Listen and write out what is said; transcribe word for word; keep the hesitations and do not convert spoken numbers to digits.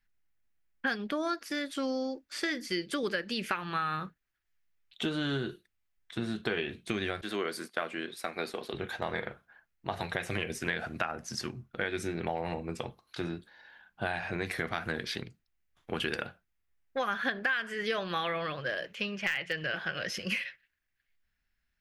很多蜘蛛是指住的地方吗？就是就是对住的地方，就是我有一次家去上厕所的时候，就看到那个马桶盖上面有一只那个很大的蜘蛛，而且就是毛茸茸那种，就是哎很可怕很恶心，我觉得。哇，很大只又毛茸茸的，听起来真的很恶心。